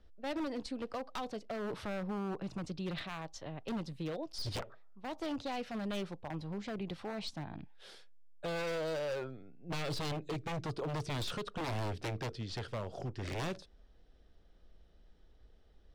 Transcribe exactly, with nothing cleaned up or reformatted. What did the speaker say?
we hebben het natuurlijk ook altijd over hoe het met de dieren gaat uh, in het wild. Ja. Wat denk jij van de nevelpanter? Hoe zou die ervoor staan? Uh, nou, zijn, ik denk dat omdat hij een schutkleur heeft, denk dat hij zich wel goed redt.